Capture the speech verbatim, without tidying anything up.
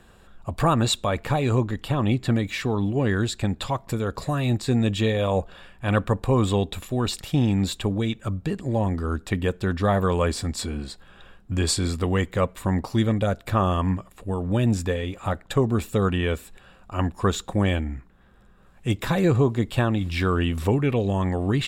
A promise by Cuyahoga County to make sure lawyers can talk to their clients in the jail, and a proposal to force teens to wait a bit longer to get their driver licenses. This is the Wake Up from Cleveland dot com for Wednesday, October thirtieth. I'm Chris Quinn. A Cuyahoga County jury voted along racial